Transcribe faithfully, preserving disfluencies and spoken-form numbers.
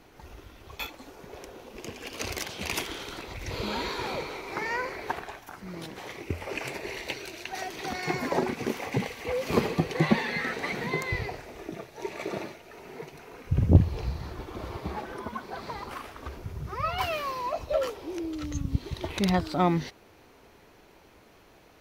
She has um